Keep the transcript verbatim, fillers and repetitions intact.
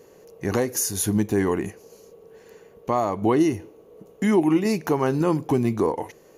Et Rex se met à hurler. Pas aboyer, hurler comme un homme qu'on égorge.